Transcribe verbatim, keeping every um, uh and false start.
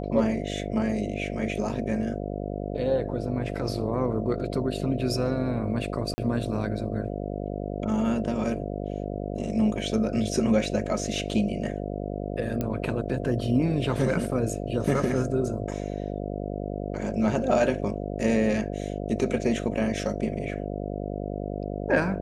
mais, mais, mais larga, né? É, coisa mais casual. Eu, go- eu tô gostando de usar umas calças mais largas agora. Ah, da hora. E não gosta da, você não gosta da calça skinny, né? É, não, aquela apertadinha já foi a fase. Já foi a fase dos anos. Ah, não é da hora, pô. É, e tu pretende comprar no shopping mesmo? É,